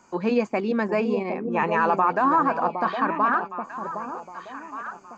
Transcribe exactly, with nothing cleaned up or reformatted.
وهي سليمة زي يعني على بعضها هتقطعها أربعة.